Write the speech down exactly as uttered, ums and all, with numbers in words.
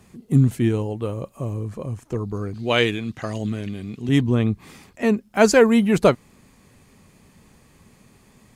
infield uh, of, of Thurber and White and Perelman and Liebling. And as I read your stuff,